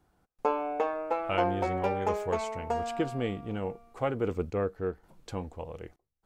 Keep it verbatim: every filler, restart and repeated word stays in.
I'm using only the fourth string, which gives me, you know, quite a bit of a darker tone quality.